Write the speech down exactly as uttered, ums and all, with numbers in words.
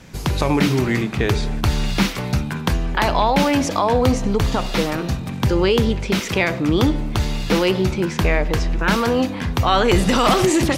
Somebody who really cares. I always, always looked up to him. The way he takes care of me, the way he takes care of his family, all his dogs.